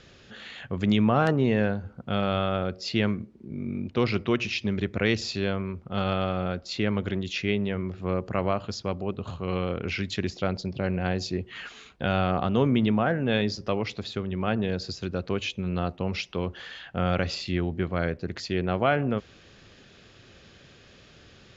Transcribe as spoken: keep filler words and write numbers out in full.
внимание э, тем тоже точечным репрессиям, э, тем ограничениям в правах и свободах э, жителей стран Центральной Азии. Э, оно минимальное из-за того, что все внимание сосредоточено на том, что э, Россия убивает Алексея Навального.